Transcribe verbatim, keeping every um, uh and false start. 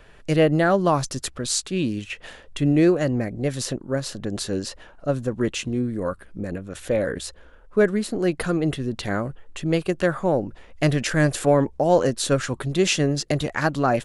It had now lost its prestige to new and magnificent residences of the rich New York men of affairs, who had recently come into the town to make it their home and to transform all its social conditions and to add life